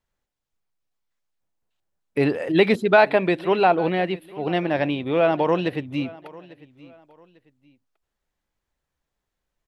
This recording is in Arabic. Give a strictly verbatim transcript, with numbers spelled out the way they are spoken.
الليجاسي بقى كان بيترول على الاغنيه دي في اغنيه من اغانيه، بيقول انا برول في الديب.